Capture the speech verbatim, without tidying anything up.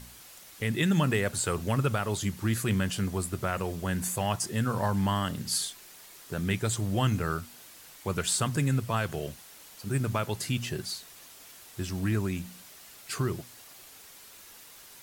And in the Monday episode, one of the battles you briefly mentioned was the battle when thoughts enter our minds that make us wonder whether something in the Bible, something the Bible teaches, is really true.